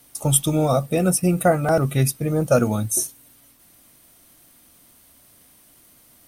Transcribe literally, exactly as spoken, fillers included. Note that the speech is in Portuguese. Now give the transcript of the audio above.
costumam apenas reencarnar o que experimentaram antes.